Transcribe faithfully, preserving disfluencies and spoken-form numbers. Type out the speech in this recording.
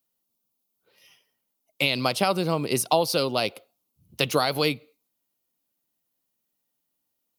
And my childhood home is also like the driveway